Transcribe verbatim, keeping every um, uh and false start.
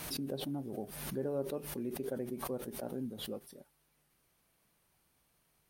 Ezintasuna dugu, gero dator politikarekiko herritarren deslotzea.